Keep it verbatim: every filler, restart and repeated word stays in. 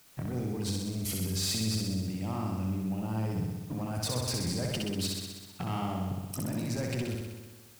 And really, what does it mean for this season and beyond? I mean, when I when I talk to executives, um, many executives